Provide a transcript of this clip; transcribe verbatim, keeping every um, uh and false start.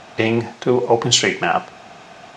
Ding to OpenStreetMap.